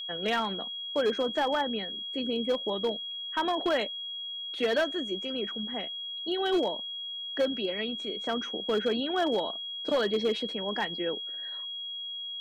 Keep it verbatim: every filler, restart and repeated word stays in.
能量的，或者说在外面进行一些活动，他们会觉得自己精力充沛，因为我跟别人一起相处，或者说因为我做了这些事情，我感觉